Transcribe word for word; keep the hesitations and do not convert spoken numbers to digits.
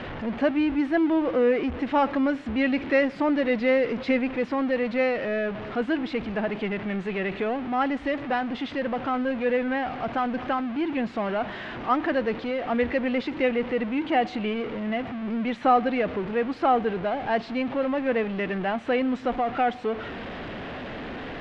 Tabii bizim bu e, ittifakımız birlikte son derece çevik ve son derece e, hazır bir şekilde hareket etmemiz gerekiyor. Maalesef ben Dışişleri Bakanlığı görevime atandıktan bir gün sonra Ankara'daki Amerika Birleşik Devletleri Büyükelçiliğine bir saldırı yapıldı ve bu saldırıda elçiliğin koruma görevlilerinden Sayın Mustafa Akarsu,